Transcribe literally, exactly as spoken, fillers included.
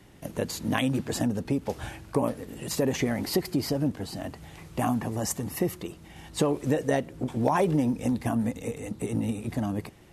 That's ninety percent of the people going, instead of sharing sixty-seven percent, down to less than fifty. So that, that widening income in, in the economic